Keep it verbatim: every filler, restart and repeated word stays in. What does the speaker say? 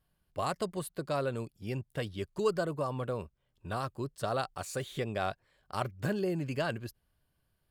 పాత పుస్తకాలను ఇంత ఎక్కువ ధరకు అమ్మడం నాకు చాలా అసహ్యంగా, అర్థంలేనిదిగా అనిపిస్తోంది.